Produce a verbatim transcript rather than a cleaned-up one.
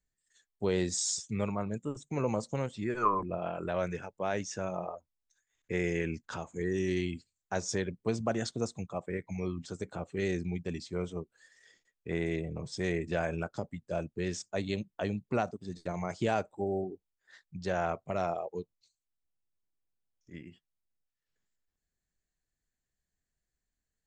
Pues normalmente es como lo más conocido, la, la bandeja paisa, el café, hacer pues varias cosas con café, como dulces de café, es muy delicioso. Eh, no sé, ya en la capital, pues hay, un- hay un plato que se llama ajiaco, ya para... o- sí,